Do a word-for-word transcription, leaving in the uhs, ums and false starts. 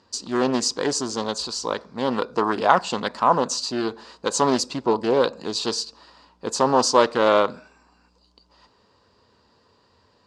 you're in these spaces and it's just like, man, the, the reaction, the comments to that some of these people get is just, it's almost like a,